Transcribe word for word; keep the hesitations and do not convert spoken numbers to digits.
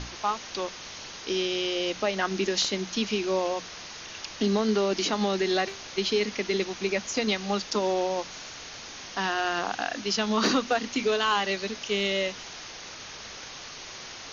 fatto, e poi in ambito scientifico il mondo, diciamo, della ricerca e delle pubblicazioni è molto eh, diciamo particolare, perché